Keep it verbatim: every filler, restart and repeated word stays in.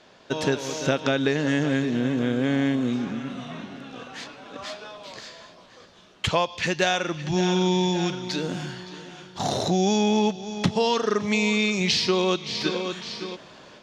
تا پدر بود خوب پر می شد